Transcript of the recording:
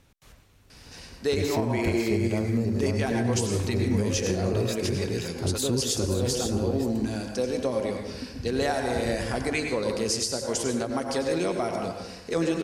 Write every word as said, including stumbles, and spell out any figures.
Dei nuovi dei piani costruttivi invece alla periferia del Casadose, dove stanno un territorio delle aree agricole che si sta costruendo a macchia di leopardo e ogni